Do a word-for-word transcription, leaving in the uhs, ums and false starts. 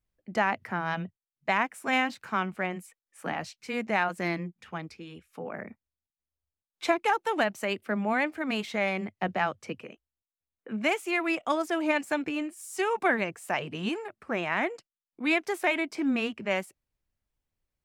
dot com backslash conference slash two thousand twenty-four. Check out the website for more information about ticketing. This year, we also have something super exciting planned. We have decided to make this